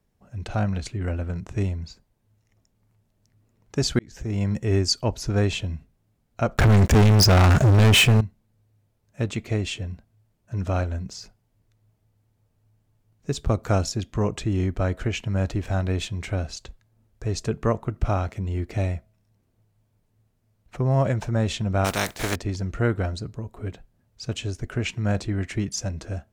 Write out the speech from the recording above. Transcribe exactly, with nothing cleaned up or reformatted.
and timelessly relevant themes. This week's theme is observation. Upcoming themes are emotion, education, and violence. This podcast is brought to you by Krishnamurti Foundation Trust, based at Brockwood Park in the U K. For more information about activities and programs at Brockwood, such as the Krishnamurti Retreat Centre